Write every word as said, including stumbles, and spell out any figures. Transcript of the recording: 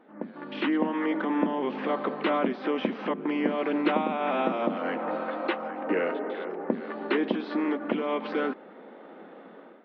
She want me come over, fuck her body, so she fuck me all the night. Yeah, bitches in the clubs and